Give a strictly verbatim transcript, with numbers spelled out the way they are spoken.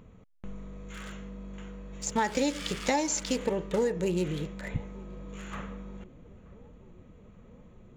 Смотреть китайский крутой боевик.